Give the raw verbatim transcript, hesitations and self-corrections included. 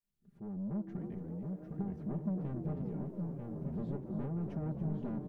For more training, both written and video, visit knowledge workers dot